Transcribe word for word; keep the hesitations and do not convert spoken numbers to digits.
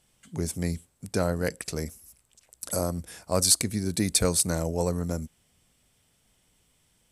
with me directly. Um, I'll just give you the details now while I remember.